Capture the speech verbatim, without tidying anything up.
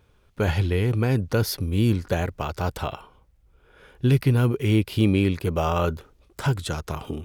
پہلے میں دس میل تیر پاتا تھا لیکن اب ایک ہی میل کے بعد تھک جاتا ہوں۔